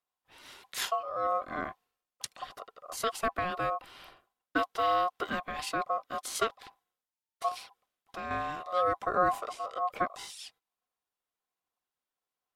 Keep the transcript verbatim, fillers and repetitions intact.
sexarbejde, at uh, dræbe sådan at selv der lever på overførselsindkomst.